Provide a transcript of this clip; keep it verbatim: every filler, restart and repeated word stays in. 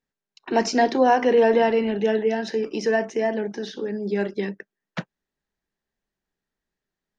Matxinatuak herrialdearen erdialdean isolatzea lortu zuen Georgiak.